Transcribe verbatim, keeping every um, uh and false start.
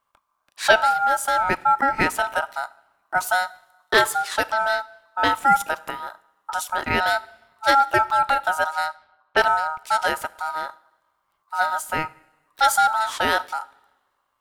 شبیہ میں سے ملنے کو حاصل کر کے اسے ایسی شکل میں محفوظ کرتے ہیں جس میں آلہ یعنی کمپیوٹر کے ذریعے ترمیم کی جا سکتی ہے۔ یہ اس سے کسی بھی شعر کی